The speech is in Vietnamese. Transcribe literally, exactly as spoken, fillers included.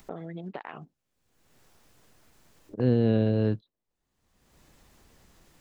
Tôi nhân tạo. Ờ,